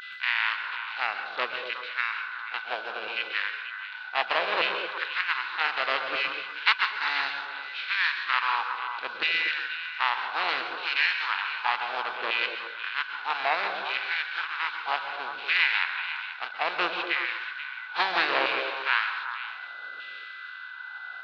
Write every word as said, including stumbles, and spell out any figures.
and understand who we are.